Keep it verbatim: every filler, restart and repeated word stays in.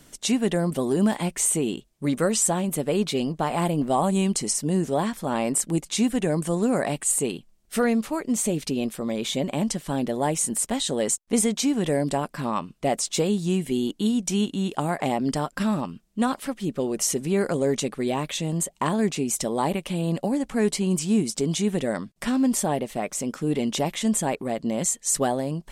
Juvederm Voluma X C. Reverse signs of aging by adding volume to smooth laugh lines with Juvederm Volure X C. For important safety information and to find a licensed specialist, visit Juvederm dot com. That's J U V E D E R M dot com. Not for people with severe allergic reactions, allergies to lidocaine, or the proteins used in Juvederm. Common side effects include injection site redness, swelling,